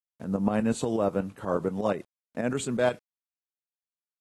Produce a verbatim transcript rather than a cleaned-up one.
and the minus eleven carbon light. Anderson bat